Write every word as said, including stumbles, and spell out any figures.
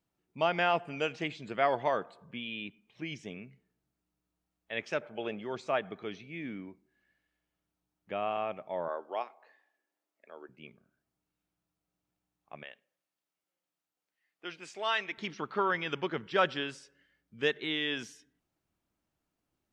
My mouth and meditations of our hearts be pleasing and acceptable in your sight, because you, God, are our rock and our Redeemer. Amen. There's this line that keeps recurring in the book of Judges that is